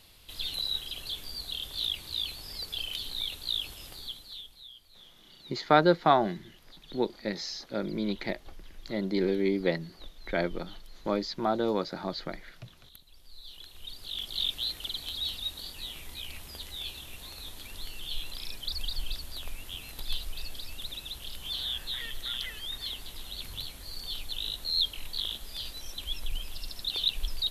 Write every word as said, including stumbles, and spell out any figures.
His father found work as a minicab and delivery van driver, while his mother was a housewife.